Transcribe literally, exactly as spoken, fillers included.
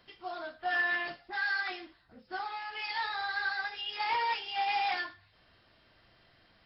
For the first time, I'm so moving on, yeah, yeah.